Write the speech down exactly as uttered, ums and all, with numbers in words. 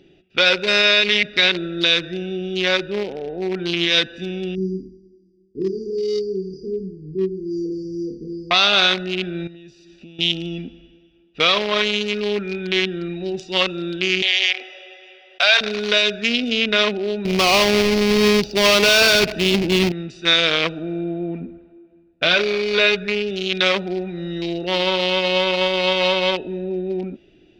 فذلك الذي يدعو اليتيم طعام المسكين فويل للمصلين الذين هم عن صلاتهم ساهون الذين هم يراءون